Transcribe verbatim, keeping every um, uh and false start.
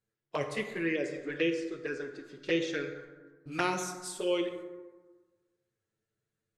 particularly as it relates to desertification, mass soil